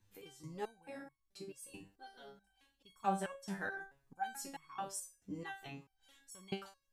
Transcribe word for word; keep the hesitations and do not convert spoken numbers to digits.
but is nowhere to be seen. Uh-oh. He calls out to her, runs through the house, nothing. So Nick